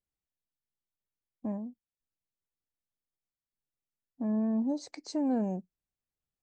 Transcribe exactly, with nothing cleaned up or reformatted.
음, 음, 헬스키친은